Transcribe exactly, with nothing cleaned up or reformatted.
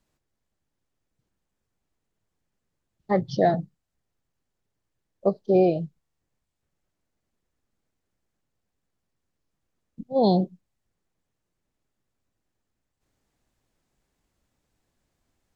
अच्छा। ओके। हम्म।